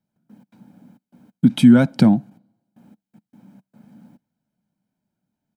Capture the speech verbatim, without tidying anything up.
Tu attends.